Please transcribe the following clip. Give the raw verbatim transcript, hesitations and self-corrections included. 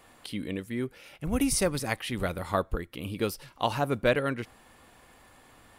cute interview. And what he said was actually rather heartbreaking. He goes, I'll have a better understanding